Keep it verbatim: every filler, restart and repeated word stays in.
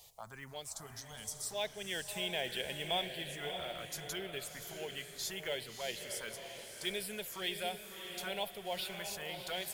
uh, that he wants to address. It's like when you're a teenager and your mum gives you a, a to-do list before you, she goes away. She says, dinner's in the freezer, turn off the washing machine, don't